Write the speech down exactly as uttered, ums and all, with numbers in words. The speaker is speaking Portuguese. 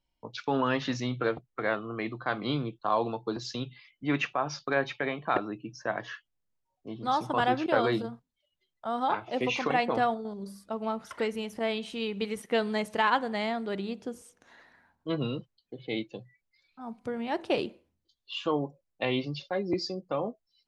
tipo um lanchezinho pra, pra no meio do caminho e tal, alguma coisa assim, e eu te passo pra te pegar em casa. O que que você acha? E a gente se Nossa, encontra e eu te pego aí. maravilhoso. Aham, Ah, eu vou fechou comprar então. então uns, algumas coisinhas pra gente ir beliscando na estrada, né? Um Doritos. Uhum, perfeito. Ah, por mim, ok. Show. Aí a gente faz isso então.